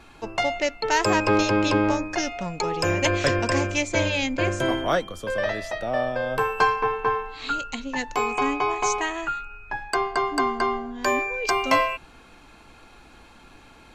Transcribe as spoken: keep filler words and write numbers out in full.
ポッポペッパーハッピーピンポンクーポンご利用で、はい、お会計せんえんです。はい、ごちそうさまでした。はい、ありがとうございました。